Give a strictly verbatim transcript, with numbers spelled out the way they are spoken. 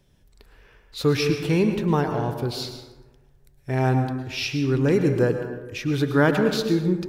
So she came to my office and she related that she was a graduate student